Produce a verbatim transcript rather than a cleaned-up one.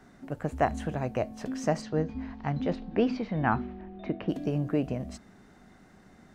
because that's what I get success with, and just beat it enough to keep the ingredients.